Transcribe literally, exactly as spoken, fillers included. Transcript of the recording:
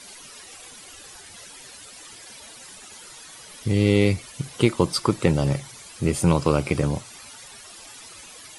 へえ、結構作ってんだね。デスノートだけでも。